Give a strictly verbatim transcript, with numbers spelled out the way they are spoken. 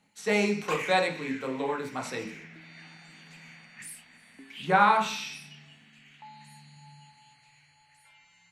Say prophetically, the Lord is my Savior. Yash